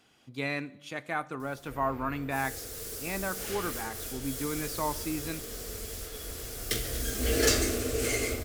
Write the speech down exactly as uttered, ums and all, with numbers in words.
Again, check out the rest of our running backs and our quarterbacks. We'll be doing this all season.